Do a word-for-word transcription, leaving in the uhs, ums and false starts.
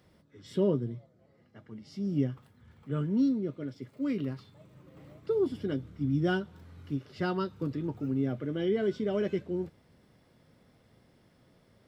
el Sodre, la policía, los niños con las escuelas. Todo eso es una actividad que llama Construimos Comunidad. Pero me debería decir ahora que es como